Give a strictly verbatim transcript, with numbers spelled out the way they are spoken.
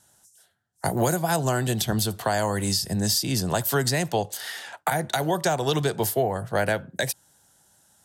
Right, what have I learned in terms of priorities in this season? Like, for example, I, I worked out a little bit before, right? I